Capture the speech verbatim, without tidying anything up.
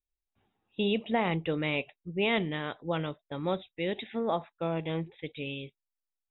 He planned to make Vienna one of the most beautiful of garden cities.